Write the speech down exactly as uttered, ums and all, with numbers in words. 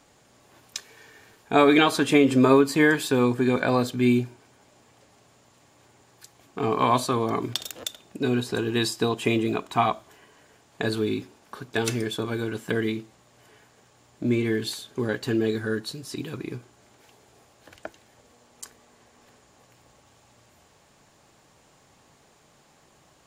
Uh, we can also change modes here, so if we go L S B, uh, also um, notice that it is still changing up top as we click down here. So if I go to thirty meters, we're at ten megahertz in C W.